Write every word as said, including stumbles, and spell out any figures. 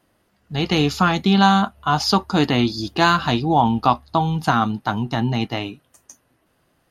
你哋快啲啦!阿叔佢哋而家喺旺角東站等緊你哋